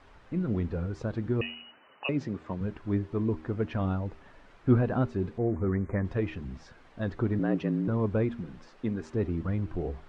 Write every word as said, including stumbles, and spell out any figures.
In the window sat a girl, gazing from it with the look of a child who had uttered all her incantations, and could imagine no abatement in the steady rainpour.